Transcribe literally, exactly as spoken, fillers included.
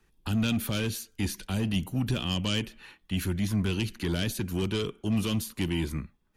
Andernfalls ist all die gute Arbeit, die für diesen Bericht geleistet wurde, umsonst gewesen.